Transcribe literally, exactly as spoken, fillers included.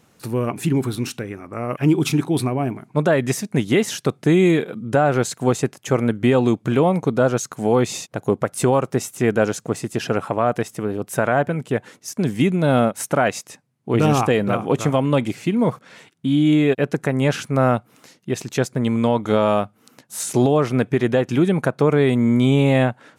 фильмов Эйзенштейна, да, они очень легко узнаваемы. Ну да, и действительно есть, что ты даже сквозь эту черно-белую пленку, даже сквозь такую потертости, даже сквозь эти шероховатости, вот эти вот царапинки, действительно видно страсть у Эйзенштейна да, да, очень да. во многих фильмах. И это, конечно, если честно, немного сложно передать людям, которые не